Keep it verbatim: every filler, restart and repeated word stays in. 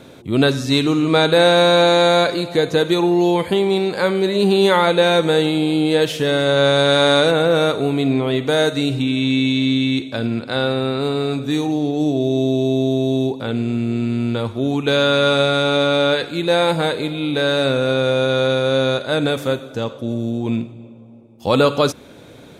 ينزل الملائكة بالروح من أمره على من يشاء من عباده أن أنذروا أنه لا إله إلا أنا فاتقون. خلق